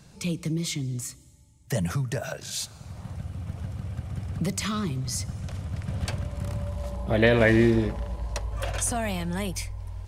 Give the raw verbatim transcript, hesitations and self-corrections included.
Dictate the missions. Then who does? The Times. Olha ela aí. Sorry I'm late.